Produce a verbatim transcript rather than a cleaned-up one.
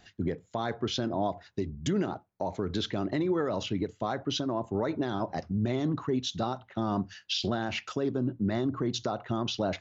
You get five percent off. They do not offer a discount anywhere else, so you get five percent off right now at mancrates dot com slash Klavan, mancrates dot com slash